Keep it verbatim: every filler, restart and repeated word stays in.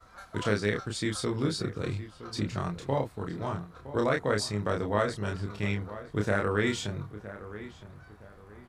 which Isaiah perceived so lucidly, see John twelve forty-one, were likewise seen by the wise men who came with adoration